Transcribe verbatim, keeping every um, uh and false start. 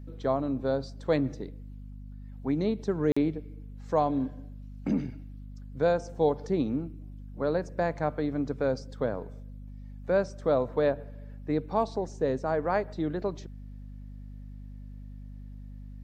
John and verse twenty. We need to read from verse fourteen. Well, let's back up even to verse twelve. Verse twelve, where the apostle says, I write to you, little children,